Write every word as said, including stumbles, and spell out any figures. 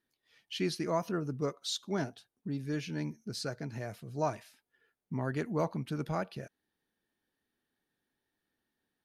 She is the author of the book Squint, Revisioning the Second Half of Life. Margit, welcome to the podcast.